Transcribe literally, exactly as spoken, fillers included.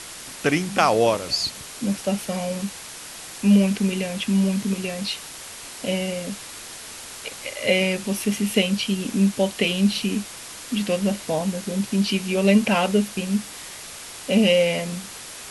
trinta horas. Uma situação muito humilhante, muito humilhante. É, é, você se sente impotente de todas as formas. Eu me senti violentada, assim. É,